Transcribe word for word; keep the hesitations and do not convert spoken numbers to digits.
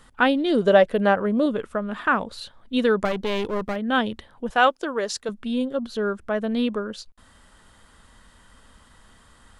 I knew that I could not remove it from the house, either by day or by night, without the risk of being observed by the neighbors.